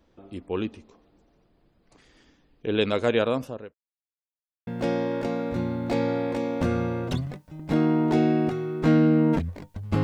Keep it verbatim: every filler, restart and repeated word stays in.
y político. El Lehendakari Ardanza.